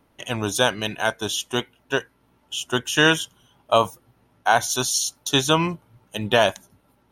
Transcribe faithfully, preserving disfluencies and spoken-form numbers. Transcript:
and resentment at the strictures of asceticism and death.